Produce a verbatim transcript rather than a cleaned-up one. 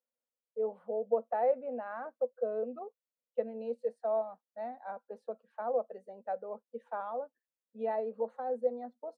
eu vou botar a Eviná tocando, que no início é só, né, a pessoa que fala, o apresentador que fala, e aí vou fazer minhas posturas.